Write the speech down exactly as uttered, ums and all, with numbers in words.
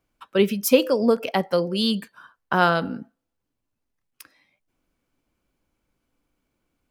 But if you take a look at the league, um,